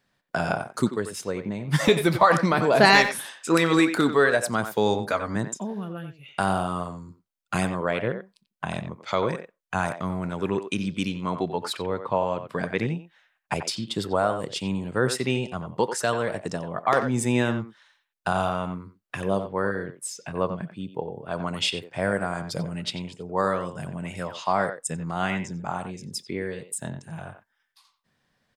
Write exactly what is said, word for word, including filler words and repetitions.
Uh, Cooper is a slave name. It's the part of my last Facts. name. Salim Malik Cooper. That's my full government. Oh, I like it. Um, I am a writer. I am a poet. I own a little itty bitty mobile bookstore called Brevity. I teach as well at Jane University. I'm a bookseller at the Delaware Art Museum. Um, I love words. I love my people. I want to shift paradigms. I want to change the world. I want to heal hearts and minds and bodies and spirits. And uh,